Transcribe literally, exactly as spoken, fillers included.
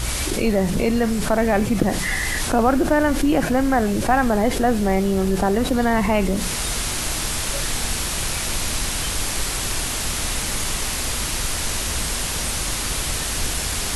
ايه ده؟ ايه اللي بنتفرج عليه ده؟ فبرضه فعلا في افلام مل... فعلا ملهاش لازمه، يعني ما بنتعلمش منها حاجه.